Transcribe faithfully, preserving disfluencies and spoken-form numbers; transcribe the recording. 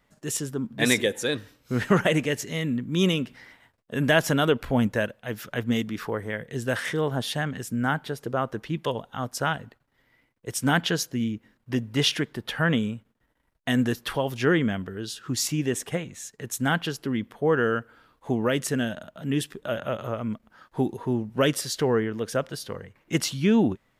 This is the this and it gets in. Right, it gets in. Meaning, and that's another point that I've I've made before here, is that Chil Hashem is not just about the people outside. It's not just the the district attorney and the twelve jury members who see this case. It's not just the reporter who writes in a, a news, uh, um, who who writes the story or looks up the story. It's you.